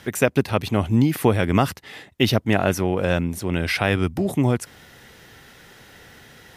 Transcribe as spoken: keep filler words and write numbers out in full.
Accepted habe ich noch nie vorher gemacht. Ich habe mir also ähm, so eine Scheibe Buchenholz